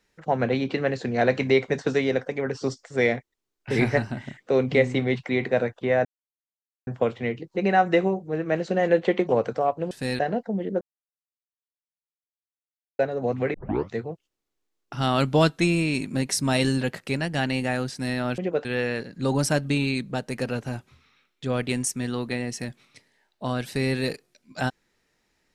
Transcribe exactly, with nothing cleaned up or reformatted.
Form है ना, ये चीज मैंने सुनी, हालांकि देखने से तो ये लगता है कि बड़े सुस्त से हैं, ठीक है। तो उनकी ऐसी हम्म, इमेज क्रिएट कर रखी है अनफॉर्चुनेटली। लेकिन आप देखो, मुझे मैंने सुना एनर्जेटिक बहुत है, तो आपने मुझे फिर बताया ना, तो मुझे लगता है ना तो बहुत बड़ी, आप देखो। हाँ, और बहुत ही लाइक स्माइल रख के ना गाने गाए उसने, और मुझे बता। फिर लोगों के साथ भी बातें कर रहा था, जो ऑडियंस में लोग हैं जैसे। और फिर